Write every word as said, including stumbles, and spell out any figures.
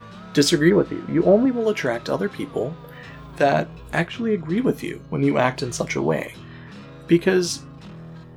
disagree with you. You only will attract other people that actually agree with you when you act in such a way. Because